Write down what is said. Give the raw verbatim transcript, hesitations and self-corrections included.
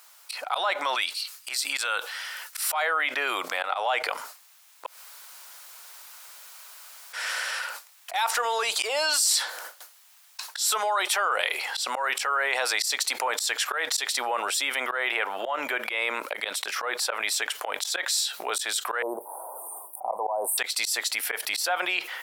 I like Malik. He's he's a fiery dude, man. I like him. After Malik is Samori Toure. Samori Toure has a sixty point six grade, sixty-one receiving grade. He had one good game against Detroit. seventy-six point six was his grade. Otherwise, sixty, sixty, fifty, seventy.